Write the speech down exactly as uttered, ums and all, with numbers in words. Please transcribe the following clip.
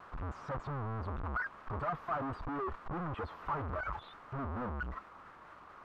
It's such a reason. Without fighting spirit, we can just fight battles. We win.